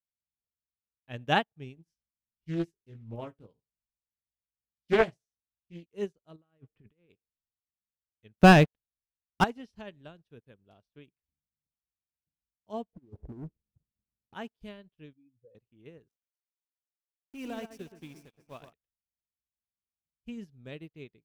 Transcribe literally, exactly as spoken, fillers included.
And that means he is immortal. Yes, he is alive today. In fact, I just had lunch with him last week. Obviously, I can't reveal where he is. He likes his peace and quiet. He's meditating